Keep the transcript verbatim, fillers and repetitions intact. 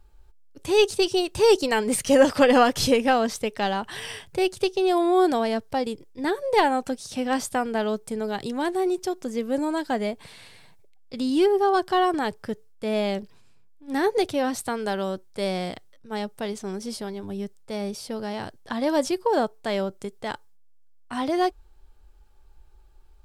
定期的に、定期なんですけど、これは怪我をしてから定期的に思うのは、やっぱりなんであの時怪我したんだろうっていうのが未だにちょっと自分の中で理由がわからなくって、なんで怪我したんだろうって、まあ、やっぱりその師匠にも言って、師匠がやあれは事故だったよって言って、あれだ